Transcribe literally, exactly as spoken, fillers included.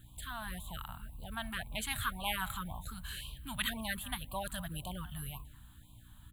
ใช่ค่ะแล้วมันแบบไม่ใช่ครั้งแรกค่ะหมอคือหนูไปทำงานที่ไหนก็เจอแบบนี้ตลอดเลยอะ